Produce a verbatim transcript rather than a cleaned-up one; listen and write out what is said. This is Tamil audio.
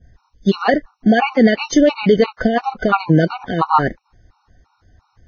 இவர் மறைந்த நகைச்சுவை நடிகர் காதர் கானின் மகன் ஆவார்.